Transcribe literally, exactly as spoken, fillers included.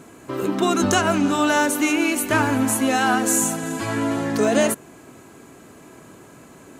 No importando las distancias, tú eres